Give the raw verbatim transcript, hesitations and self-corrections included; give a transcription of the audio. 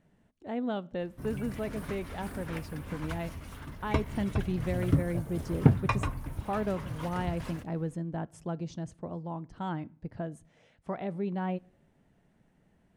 I love this. This is like a big affirmation for me. I, I tend to be very, very rigid, which is part of why I think I was in that sluggishness for a long time, because for every night